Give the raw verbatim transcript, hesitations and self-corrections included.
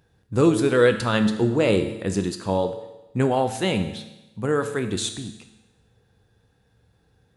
Those that are at times away, as it is called, know all things, but are afraid to speak.